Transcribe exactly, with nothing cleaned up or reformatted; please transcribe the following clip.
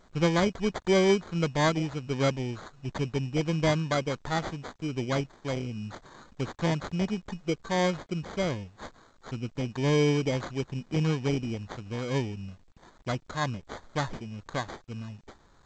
To the light which glowed from the bodies of the rebels, which had been given them by their passage through the white flames, was transmitted to the cars themselves, so that they glowed as with an inner radiance of their own, like comets flashing across the night.